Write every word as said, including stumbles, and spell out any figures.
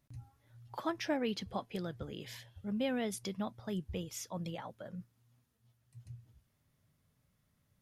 Contrary to popular belief, Ramirez did not play bass on the album.